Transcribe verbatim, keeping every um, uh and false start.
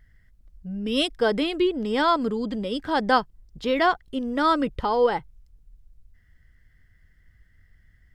में कदें बी नेहा अमरूद नेईं खाद्धा जेह्ड़ा इन्ना मिट्ठा होऐ!